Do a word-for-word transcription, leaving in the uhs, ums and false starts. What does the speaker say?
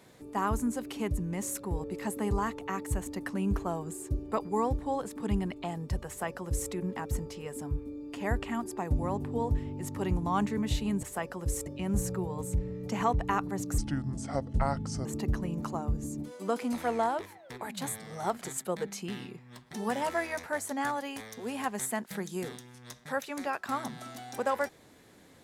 Thousands of kids miss school because they lack access to clean clothes. But Whirlpool is putting an end to the cycle of student absenteeism. Care Counts by Whirlpool is putting laundry machines cycle of st- in schools to help at-risk students have access to clean clothes. Looking for love? Or just love to spill the tea? Whatever your personality, we have a scent for you. perfume dot com with over